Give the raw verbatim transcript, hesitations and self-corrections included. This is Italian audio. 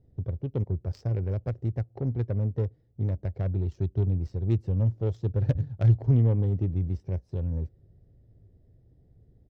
soprattutto col passare della partita, completamente inattaccabile ai suoi turni di servizio, non fosse per alcuni momenti di distrazione nel